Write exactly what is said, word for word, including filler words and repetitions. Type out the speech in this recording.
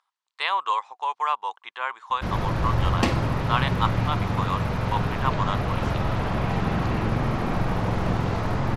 তেওঁ দৰ্শকৰ পৰা বক্তৃতাৰ বিষয়ে আমন্ত্ৰণ জনাই তাৰে আঠটা বিষয়ত বক্তৃতা প্ৰদান কৰিছিল।